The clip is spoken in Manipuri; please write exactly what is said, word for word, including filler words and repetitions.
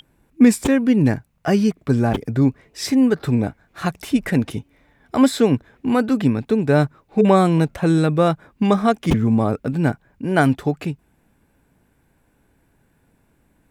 ꯃꯤꯁꯇꯔ ꯕꯤꯟꯅ ꯑꯌꯦꯛꯄ ꯂꯥꯏ ꯑꯗꯨ ꯁꯤꯟꯕ ꯊꯨꯡꯅ ꯍꯥꯛꯊꯤ ꯈꯟꯈꯤ ꯑꯃꯁꯨꯡ ꯃꯗꯨꯒꯤ ꯃꯇꯨꯡꯗ ꯍꯨꯃꯥꯡꯅ ꯊꯜꯂꯕ ꯃꯍꯥꯛꯀꯤ ꯔꯨꯃꯥꯜ ꯑꯗꯨꯅ ꯅꯥꯟꯊꯣꯛꯈꯤ꯫